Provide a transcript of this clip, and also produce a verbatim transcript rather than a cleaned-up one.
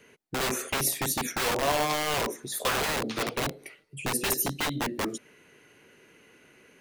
L'Ophrys fuciflora, Ophrys frana ou bourdon est une espèce typique des pelouses.